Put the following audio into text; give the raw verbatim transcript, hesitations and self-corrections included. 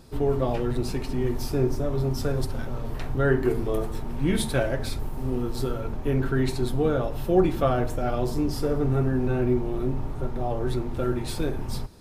four dollars and sixty-eight cents. That was in sales tax. Very good month. Use tax was uh, increased as well, forty-five thousand seven hundred ninety-one dollars and thirty cents.